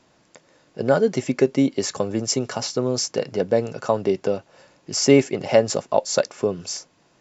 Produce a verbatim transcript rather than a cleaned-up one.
another difficulty is convincing customers that their bank account data is safe in the hands of outside firms